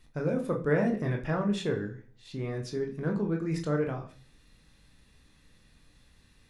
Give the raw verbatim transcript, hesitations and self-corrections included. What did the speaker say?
"A loaf of bread and a pound of sugar," she answered, and Uncle Wiggily started off.